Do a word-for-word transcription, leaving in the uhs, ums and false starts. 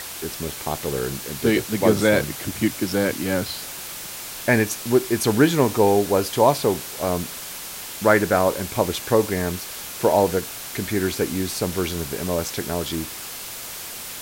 its most popular. The, the Gazette, the Compute Gazette, yes. And its its original goal was to also um, write about and publish programs for all the computers that use some version of the M L S technology